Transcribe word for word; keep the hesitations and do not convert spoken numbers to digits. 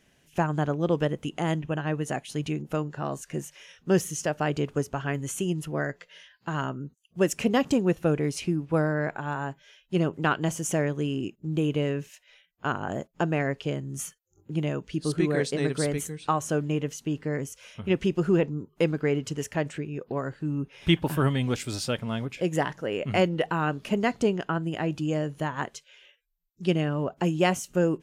found that a little bit at the end when I was actually doing phone calls, because most of the stuff I did was behind the scenes work, um, was connecting with voters who were, uh, you know, not necessarily Native uh, Americans, you know, people speakers, who are immigrants, also Native speakers, uh-huh. you know, people who had immigrated to this country or who... People for uh, whom English was a second language. Exactly. Mm-hmm. And um, connecting on the idea that, you know, a yes vote